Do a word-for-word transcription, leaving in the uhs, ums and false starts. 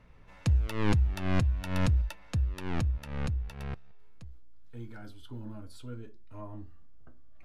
Hey guys, what's going on? It's Swivit. Um,